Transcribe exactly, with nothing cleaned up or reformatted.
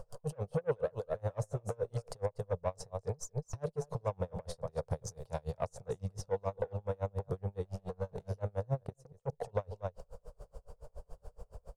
Hocam son olarak yani aslında ilk cevapta bahsettiğiniz herkes kullanmaya başladı yapay zekayı. Aslında ilgisi olan olmayan ve bölümle ilgilenen, ilgilenmeyen herkesin çok kolay kolay